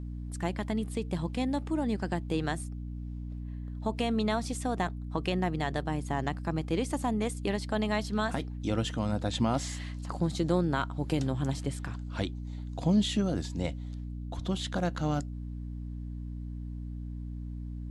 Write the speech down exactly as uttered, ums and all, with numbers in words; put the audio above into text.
使い方について保険のプロに伺っています。保険見直し相談、保険ナビのアドバイザー中亀照久さんです。よろしくお願いします。はい、よろしくお願いいたします。今週どんな保険のお話ですか？はい、今週はですね、今年から変わった